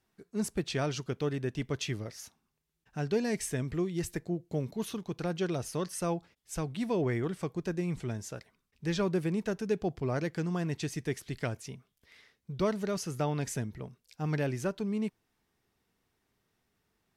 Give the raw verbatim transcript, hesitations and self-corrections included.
în special jucătorii de tip Achievers. Al doilea exemplu este cu concursuri cu trageri la sorți sau, sau giveaway-uri făcute de influenceri. Deja au devenit atât de populare că nu mai necesită explicații. Doar vreau să-ți dau un exemplu. Am realizat un mini